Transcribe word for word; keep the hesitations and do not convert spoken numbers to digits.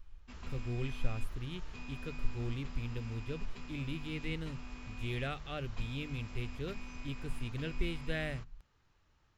खगोलशास्त्री इक खगोली पिंड मूजब हिल्ली गेदे न जेह्ड़ा हर बीहें मिंटें च इक सिग्नल भेजदा ऐ।